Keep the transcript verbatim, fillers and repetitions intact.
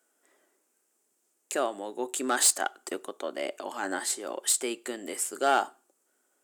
今日も動きましたということでお話をしていくんですが、